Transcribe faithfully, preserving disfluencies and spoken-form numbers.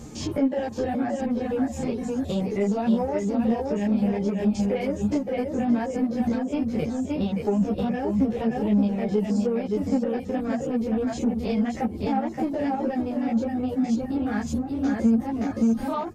temperatura máxima de vinte e seis. Entre as Lagoas, temperatura mínima de vinte e três, temperatura máxima de vinte e três. Em Ponta Porã, temperatura mínima de dezoito, temperatura máxima de vinte e um. E na capital, temperatura mínima de vinte e máxima de trinta graus.